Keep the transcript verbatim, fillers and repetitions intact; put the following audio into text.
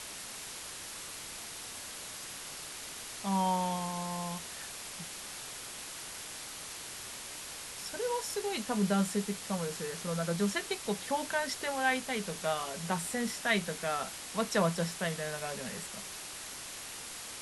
ああ、それはすごい多分男性的かもですよね。そのなんか女性結構共感してもらいたいとか、脱線したいとか、わちゃわちゃしたいみたいなのがあるじゃないですか。